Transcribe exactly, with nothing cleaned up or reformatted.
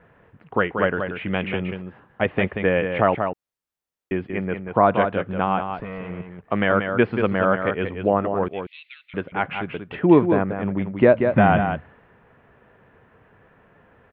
great writers that she mentions. I think that Child is in this project of not saying America, this is America is one or the other. It is actually the two of them, and we get that